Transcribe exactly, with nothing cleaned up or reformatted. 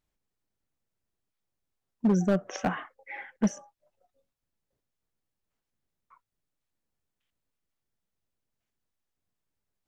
بالظبط صح. بس